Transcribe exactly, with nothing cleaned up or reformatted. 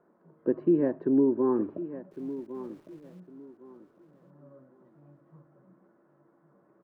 But he had to move on. He had to move on. He had to move on.